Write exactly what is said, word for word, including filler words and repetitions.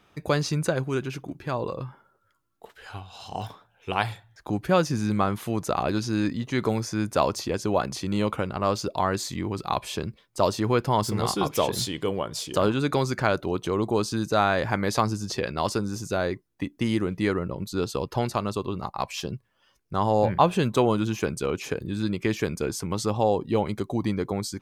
关心在乎的就是股票了。股票好，来，股票其实蛮复杂，就是依据公司早期还是晚期，你有可能拿到的是 R S U 或是 option。早期会通常是拿 option。什么是早期跟晚期、啊？早期就是公司开了多久，如果是在还没上市之前，然后甚至是在 第, 第一轮、第二轮融资的时候，通常那时候都是拿 option。然后 option 中文就是选择权、嗯，就是你可以选择什么时候用一个固定的公司